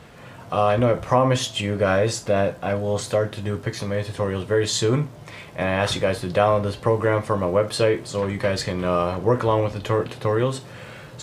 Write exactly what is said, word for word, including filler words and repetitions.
Uh, I know I promised you guys that I will start to do Pixelmania tutorials very soon, and I asked you guys to download this program for my website so you guys can uh, work along with the tutorials.